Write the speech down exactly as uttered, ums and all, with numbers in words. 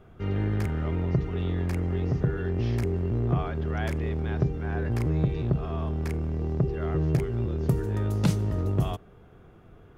For almost twenty years of research, uh, derived it mathematically. Um, there are formulas for this. Uh,